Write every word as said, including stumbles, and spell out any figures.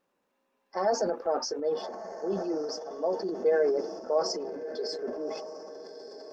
As an approximation, we use a multivariate Gaussian distribution.